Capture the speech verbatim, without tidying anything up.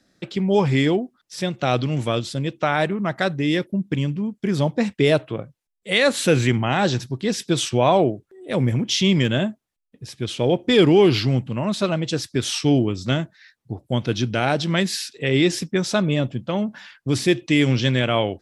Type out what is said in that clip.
que morreu sentado num vaso sanitário na cadeia cumprindo prisão perpétua. Essas imagens, porque esse pessoal é o mesmo time, né? Esse pessoal operou junto, não necessariamente as pessoas, né? Por conta de idade, mas é esse pensamento. Então, você ter um general